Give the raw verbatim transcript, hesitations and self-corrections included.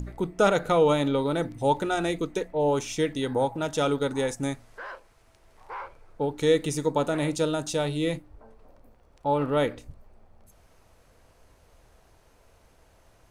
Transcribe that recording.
कुत्ता रखा हुआ है इन लोगों ने, भौंकना नहीं कुत्ते। ओह शिट, ये भौंकना चालू कर दिया इसने। ओके, किसी को पता नहीं चलना चाहिए। All right,